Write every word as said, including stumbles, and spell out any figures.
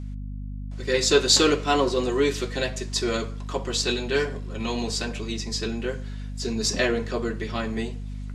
Okay, so the solar panels on the roof are connected to a copper cylinder, a normal central heating cylinder. It's in this airing cupboard behind me.